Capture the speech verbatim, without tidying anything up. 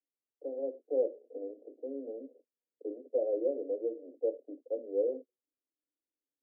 Transport and Entertainment produit par ailleurs le magazine sportif annuel